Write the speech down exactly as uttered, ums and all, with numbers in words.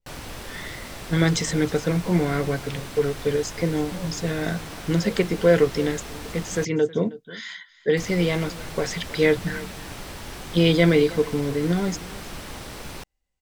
No manches, se me pasaron como agua, te lo juro, pero es que no, o sea, no sé qué tipo de rutinas estás haciendo tú, pero ese día nos tocó hacer pierna y ella me dijo como de: "No, es"